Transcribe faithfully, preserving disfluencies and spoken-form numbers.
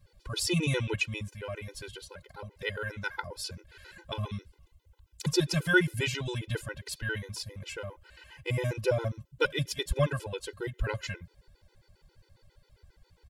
proscenium, which means the audience is just like out there in the house, and um, it's it's a very visually different experience seeing the show, and um, but it's it's wonderful. It's a great production.